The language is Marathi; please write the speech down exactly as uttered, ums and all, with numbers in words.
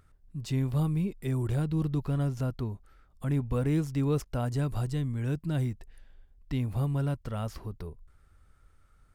जेव्हा मी एवढ्या दूर दुकानात जातो आणि बरेच दिवस ताज्या भाज्या मिळत नाहीत, तेव्हा मला त्रास होतो.